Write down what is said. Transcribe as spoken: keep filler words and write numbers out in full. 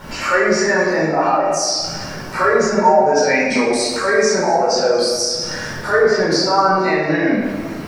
Praise him in the heights. Praise him all his angels. Praise him all his hosts. Praise him sun and moon.